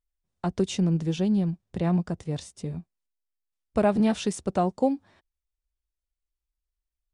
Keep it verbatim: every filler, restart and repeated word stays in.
отточенным движением прямо к отверстию. Поравнявшись с потолком,